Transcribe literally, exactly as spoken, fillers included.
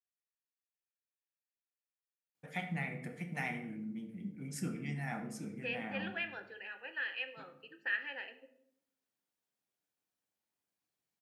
Khách này tập khách này mình phải ứng xử như nào, ứng xử như thế, nào. Thế lúc em ở trường đại học ấy là em ở ký túc xá hay là em